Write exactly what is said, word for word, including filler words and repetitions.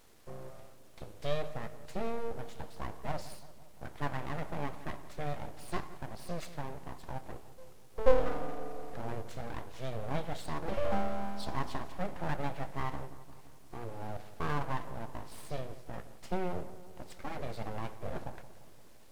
A flat two, which looks like this. We're covering everything at flat two except for the C string that's open. Going to a G major seven, so that's our three-chord major pattern, and we'll follow that with a C thirteen. It's quite easy to make, beautiful.